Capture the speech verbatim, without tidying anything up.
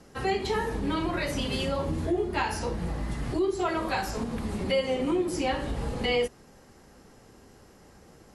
A la fecha no hemos recibido un caso, un solo caso de denuncia de